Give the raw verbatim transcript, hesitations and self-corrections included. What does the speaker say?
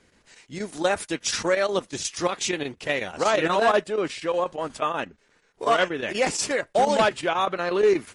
You've left a trail of destruction and chaos. Right, you know and all that? I do is show up on time well, for everything. Yes, sir. Do all my job and I leave.